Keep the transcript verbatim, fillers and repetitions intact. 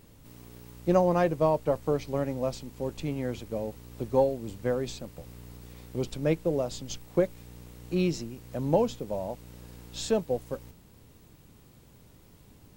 You know, when I developed our first learning lesson fourteen years ago, the goal was very simple. It was to make the lessons quick, easy, and most of all, simple for